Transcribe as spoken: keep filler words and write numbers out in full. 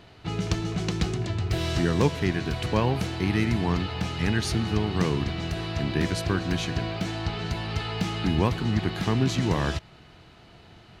We are located at twelve eight eighty-one Andersonville Road in Davisburg, Michigan. We welcome you to come as you are